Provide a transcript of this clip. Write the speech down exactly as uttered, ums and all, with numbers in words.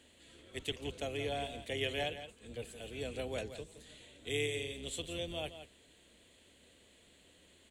Este club está arriba en Calle Real, en Garza, arriba en Rehue Alto. Eh, nosotros hemos